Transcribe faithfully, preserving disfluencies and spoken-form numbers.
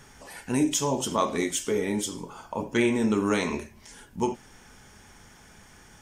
And he talks about the experience of, of being in the ring. But